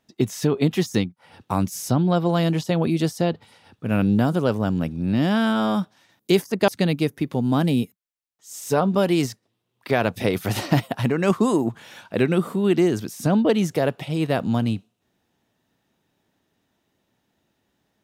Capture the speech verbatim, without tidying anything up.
it's so interesting. On some level, I understand what you just said, but on another level, I'm like, no, if the government's going to give people money, somebody's got to pay for that. I don't know who. I don't know who it is, but somebody's got to pay that money